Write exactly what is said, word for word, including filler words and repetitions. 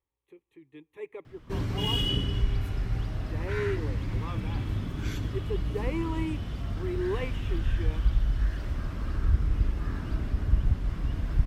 to, to, to take up your cross. Daily. I love that. It's a daily relationship